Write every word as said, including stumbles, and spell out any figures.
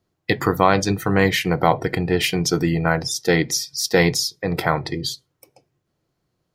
It provides information about the conditions of the United States, states, and counties.